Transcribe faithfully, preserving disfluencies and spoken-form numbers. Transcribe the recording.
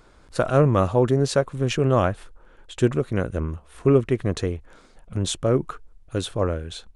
Sir Elmer, holding the sacrificial knife, stood looking at them, full of dignity, and spoke as follows.